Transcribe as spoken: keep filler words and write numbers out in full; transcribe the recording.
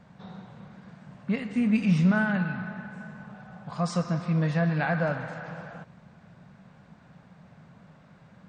يأتي بإجمال، وخاصة في مجال العدد.